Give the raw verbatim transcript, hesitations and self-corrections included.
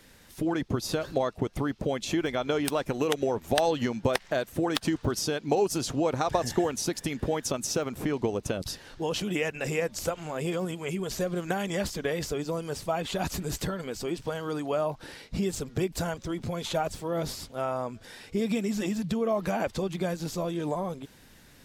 forty percent mark with three-point shooting. I know you'd like a little more volume, but at forty-two percent, Moses Wood, how about scoring sixteen points on seven field goal attempts? Well, shoot, he had he had something like he only he went seven of nine yesterday, so he's only missed five shots in this tournament. So he's playing really well. He had some big-time three-point shots for us. Um, he again, he's a, he's a do-it-all guy. I've told you guys this all year long.